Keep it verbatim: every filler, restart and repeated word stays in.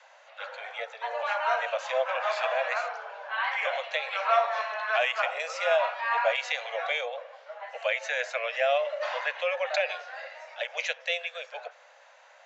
es que hoy día tenemos demasiados profesionales y pocos técnicos, a diferencia de países europeos o países desarrollados donde es todo lo contrario, hay muchos técnicos y pocos